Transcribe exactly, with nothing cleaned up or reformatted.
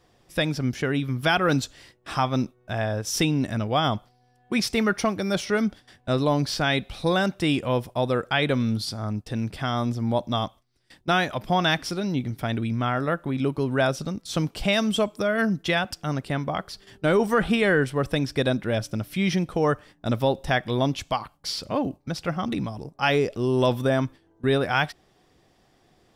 things I'm sure even veterans haven't uh, seen in a while. Wee steamer trunk in this room, alongside plenty of other items and tin cans and whatnot. Now, upon exiting, you can find a wee Mirelurk, a wee local resident, some chems up there, jet and a chem box. Now, over here is where things get interesting. A fusion core and a Vault-Tec lunchbox. Oh, Mister Handy model. I love them. Really, I actually